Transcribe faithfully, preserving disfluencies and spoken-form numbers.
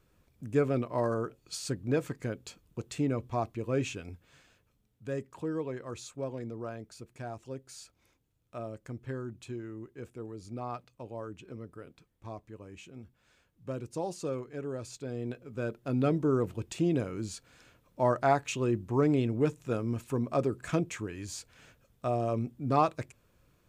given our significant Latino population, they clearly are swelling the ranks of Catholics uh, compared to if there was not a large immigrant population. But it's also interesting that a number of Latinos are actually bringing with them from other countries um, not a